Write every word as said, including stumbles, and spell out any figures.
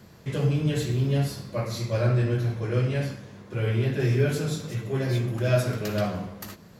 Estos niños y niñas participarán de nuestras colonias provenientes de diversas escuelas vinculadas al programa.